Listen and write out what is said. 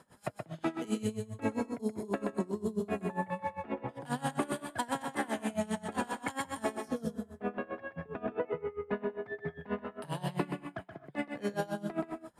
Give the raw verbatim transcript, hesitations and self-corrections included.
love